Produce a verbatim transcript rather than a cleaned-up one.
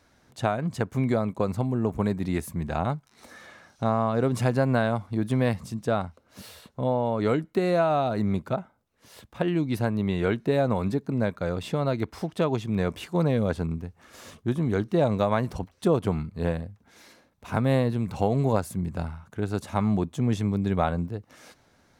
찬 제품 교환권 선물로 보내드리겠습니다. 아, 여러분 잘 잤나요? 요즘에 진짜 어, 열대야입니까? 팔육이사님이 열대야는 언제 끝날까요? 시원하게 푹 자고 싶네요. 피곤해요 하셨는데 요즘 열대야인가? 많이 덥죠 좀. 예. 밤에 좀 더운 것 같습니다. 그래서 잠 못 주무신 분들이 많은데